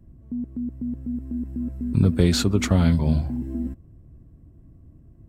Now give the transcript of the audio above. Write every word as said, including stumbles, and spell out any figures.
in the base of the triangle.